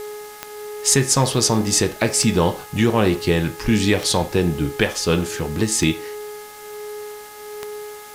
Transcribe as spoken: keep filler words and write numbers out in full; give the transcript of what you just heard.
sept cent soixante-dix-sept accidents durant lesquels plusieurs centaines de personnes furent blessées